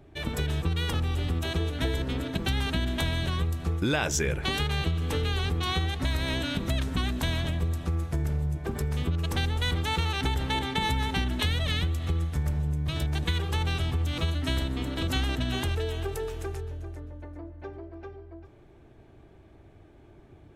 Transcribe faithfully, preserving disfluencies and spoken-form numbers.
Laser.